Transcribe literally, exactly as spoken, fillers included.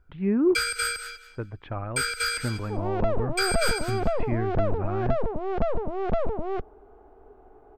"You?" said the child, trembling all over, and with tears in his eyes.